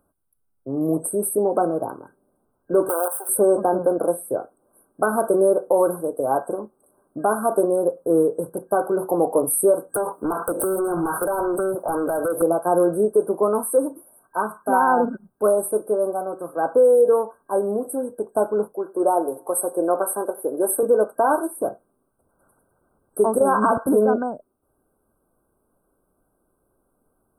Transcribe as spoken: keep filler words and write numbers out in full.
muchísimo panorama. Lo que va a suceder uh-huh. tanto en región. Vas a tener obras de teatro, vas a tener eh, espectáculos como conciertos, más pequeños, más grandes, onda desde la Karol G que tú conoces, hasta claro. puede ser que vengan otros raperos. Hay muchos espectáculos culturales, cosa que no pasa en región. Yo soy de la octava región. Que okay, queda aquí...